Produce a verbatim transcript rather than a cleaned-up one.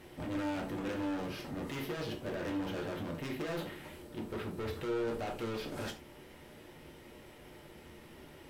Mañana tendremos noticias, esperaremos a esas noticias y por supuesto datos